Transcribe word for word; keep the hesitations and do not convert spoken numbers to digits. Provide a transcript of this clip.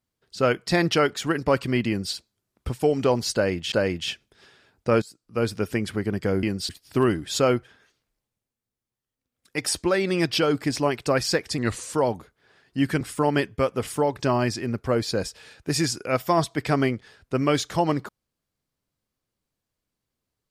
So, ten jokes written by comedians, performed on stage. Stage. Those those are the things we're going to go through. So, explaining a joke is like dissecting a frog. You can from it, but the frog dies in the process. This is uh, fast becoming the most common